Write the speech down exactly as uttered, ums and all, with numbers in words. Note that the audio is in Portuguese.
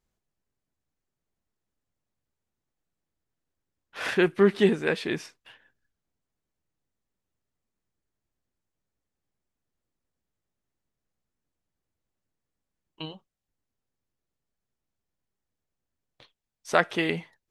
Por que você acha isso? Hum, saquei.